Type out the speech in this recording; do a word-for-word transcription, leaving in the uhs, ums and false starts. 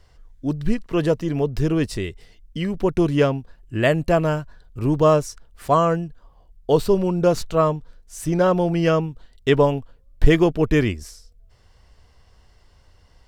উদ্ভিদ প্রজাতির মধ্যে রয়েছে ইউপটোরিয়াম, ল্যান্টানা, রুবাস, ফার্ন, ওসমুন্ডাস্ট্রাম সিনামোমিয়াম এবং ফেগোপটেরিস।